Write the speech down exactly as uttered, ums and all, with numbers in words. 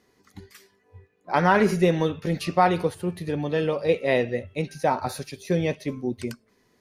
Analisi dei mo- principali costrutti del modello E R: entità, associazioni e attributi.